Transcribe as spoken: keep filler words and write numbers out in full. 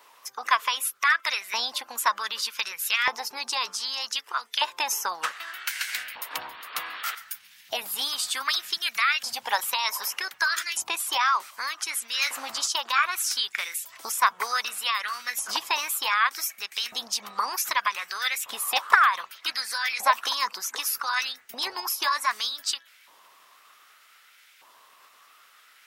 O café está presente com sabores diferenciados no dia a dia de qualquer pessoa. Existe uma infinidade de processos que o tornam especial antes mesmo de chegar às xícaras. Os sabores e aromas diferenciados dependem de mãos trabalhadoras que separam e dos olhos atentos que escolhem minuciosamente